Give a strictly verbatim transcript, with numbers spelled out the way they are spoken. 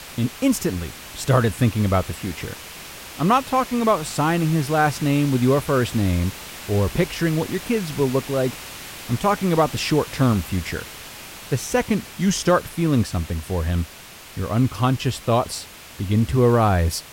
and instantly started thinking about the future. I'm not talking about signing his last name with your first name or picturing what your kids will look like. I'm talking about the short-term future. The second you start feeling something for him, your unconscious thoughts begin to arise.